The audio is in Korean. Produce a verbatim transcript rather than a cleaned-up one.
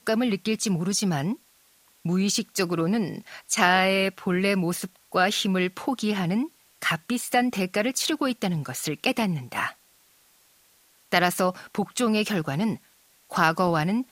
감을 느낄지 모르지만 무의식적으로는 자아의 본래 모습과 힘을 포기하는 값비싼 대가를 치르고 있다는 것을 깨닫는다. 따라서 복종의 결과는 과거와는